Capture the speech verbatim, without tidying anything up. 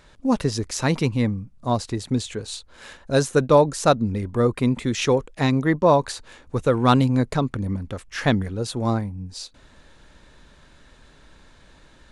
"What is exciting him?" asked his mistress, as the dog suddenly broke into short, angry barks with a running accompaniment of tremulous whines.